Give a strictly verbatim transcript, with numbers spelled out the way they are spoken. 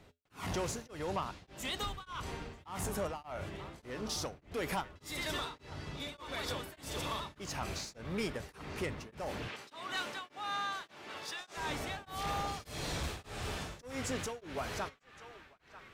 九十九油马决斗吧！阿斯特拉尔联手对抗现身吧！烟花怪兽三十九号，一场神秘的卡片决斗。超量召唤，深海仙龙。周一至周五晚上。